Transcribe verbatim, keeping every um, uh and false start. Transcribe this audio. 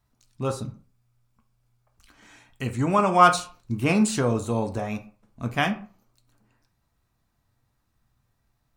Listen, if you want to watch game shows all day, okay,